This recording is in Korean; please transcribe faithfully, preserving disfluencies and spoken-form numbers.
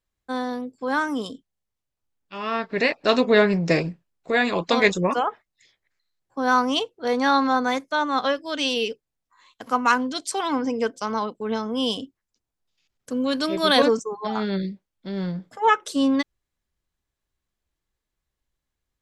음, 고양이. 아, 그래? 나도 고양인데. 고양이 어떤 게 아, 좋아? 진짜? 고양이? 왜냐하면 일단은 얼굴이 약간 만두처럼 생겼잖아, 얼굴형이. 대부분? 둥글둥글해서 좋아. 음, 음. 코가 긴